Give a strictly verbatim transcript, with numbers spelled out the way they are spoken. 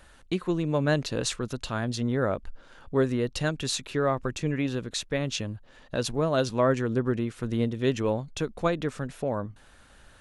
Equally momentous were the times in Europe where the attempt to secure opportunities of expansion, as well as larger liberty for the individual, took quite different form.